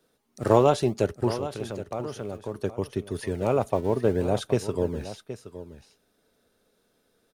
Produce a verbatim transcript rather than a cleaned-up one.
Rodas interpuso Rodas tres amparos en la Corte Constitucional a favor de Velázquez Gómez.